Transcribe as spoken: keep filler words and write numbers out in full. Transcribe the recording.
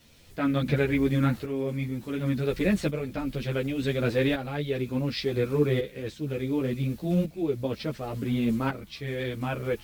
aspettando anche l'arrivo di un altro amico in collegamento da Firenze, però intanto c'è la news che la Serie A, l'Aia riconosce l'errore eh, sul rigore di Nkunku e boccia Fabri e marce, marce